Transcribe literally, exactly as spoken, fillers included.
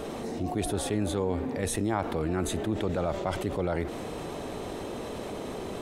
In questo senso è segnato innanzitutto dalla particolarità